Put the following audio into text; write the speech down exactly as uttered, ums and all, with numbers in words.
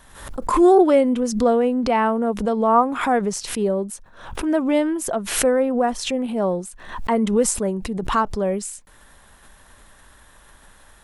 A cool wind was blowing down over the long harvest fields from the rims of furry western hills and whistling through the poplars.